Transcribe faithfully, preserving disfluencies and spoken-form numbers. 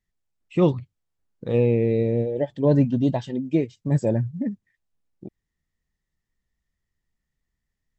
شغل. آه رحت الوادي الجديد عشان الجيش مثلا.